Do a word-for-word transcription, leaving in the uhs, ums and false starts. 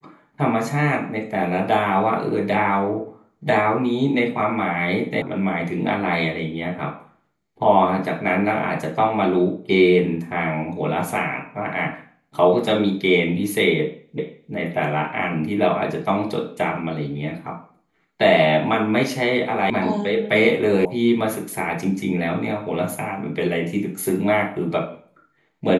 ธรรมชาติในแต่ละดาวว่าเออดาวดาวนี้ในความหมายแต่มันหมายถึงอะไรอะไรเงี้ยครับพอจากนั้นเราอาจจะต้องมารู้เกณฑ์ทางโหราศาสตร์ว่าอ่ะเขาก็จะมีเกณฑ์พิเศษในแต่ละอันที่เราอาจจะต้องจดจำอะไรเงี้ยครับแต่มันไม่ใช่อะไรมันเป๊ะๆเลยที่มาศึกษาจริงๆแล้วเนี่ยโหราศาสตร์มันเป็นอะไรที่ลึกซึ้งมากคือแบบเหมือน